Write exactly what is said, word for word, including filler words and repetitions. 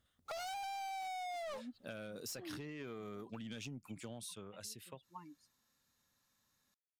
Euh, ça crée, euh, on l'imagine, une concurrence assez forte.